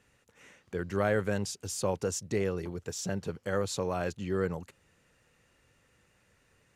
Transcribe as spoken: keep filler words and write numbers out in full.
Their dryer vents assault us daily with the scent of aerosolized urinal.